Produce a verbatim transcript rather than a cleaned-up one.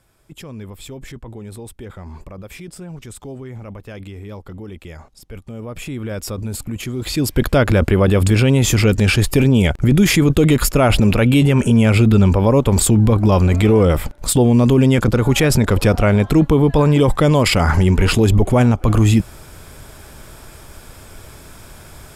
Вовлеченные во всеобщую погоню за успехом. Продавщицы, участковые, работяги и алкоголики. Спиртное вообще является одной из ключевых сил спектакля, приводя в движение сюжетные шестерни, ведущие в итоге к страшным трагедиям и неожиданным поворотам в судьбах главных героев. К слову, на долю некоторых участников театральной труппы выпала нелегкая ноша. Им пришлось буквально погрузить